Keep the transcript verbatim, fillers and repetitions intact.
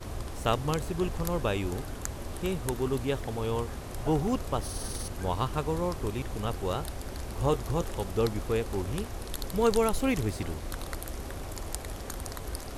ছাবমাৰ্চিবলখনৰ বায়ু শেষ হ'বলগীয়া সময়ৰ বহুত পাছত মহাসাগৰৰ তলিত শুনা পোৱা ঘট ঘট শব্দৰ বিষয়ে পঢ়ি মই বৰ আচৰিত হৈছিলোঁ।